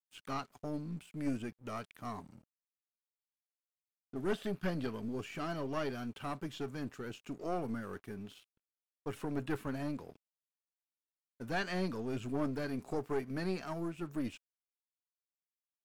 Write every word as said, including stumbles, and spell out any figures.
scott holmes music dot com. The Resting Pendulum will shine a light on topics of interest to all Americans, but from a different angle. That angle is one that incorporates many hours of research